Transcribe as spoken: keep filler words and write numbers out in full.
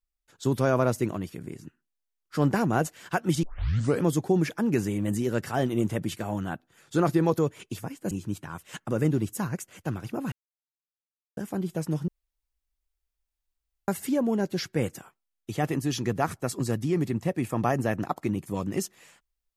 So teuer war das Ding auch nicht gewesen. Schon damals hat mich die immer so komisch angesehen, wenn sie ihre Krallen in den Teppich gehauen hat. So nach dem Motto, ich weiß, dass ich nicht darf, aber wenn du nichts sagst, dann mach ich mal weiter. Da fand ich das noch nicht. Vier Monate später. Ich hatte inzwischen gedacht, dass unser Deal mit dem Teppich von beiden Seiten abgenickt worden ist,